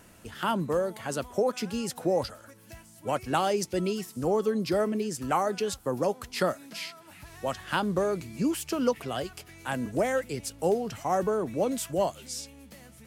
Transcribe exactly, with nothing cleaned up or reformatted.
Hamburg has a Portuguese quarter, what lies beneath northern Germany's largest Baroque church, what Hamburg used to look like and where its old harbour once was.